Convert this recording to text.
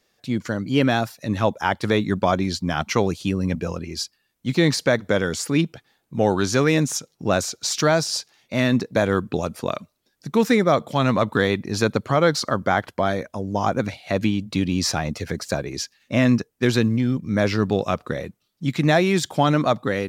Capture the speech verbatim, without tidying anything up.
you from E M F and help activate your body's natural healing abilities. You can expect better sleep, more resilience, less stress, and better blood flow. The cool thing about Quantum Upgrade is that the products are backed by a lot of heavy-duty scientific studies, and there's a new measurable upgrade. You can now use Quantum Upgrade